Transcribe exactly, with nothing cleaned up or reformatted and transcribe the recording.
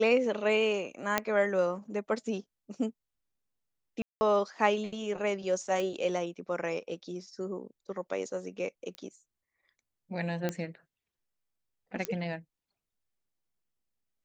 inglés re nada que ver luego, de por sí. Tipo Hailey re diosa y él ahí tipo re X, su, su ropa y eso, así que X. Bueno, eso es cierto. ¿Para qué negar?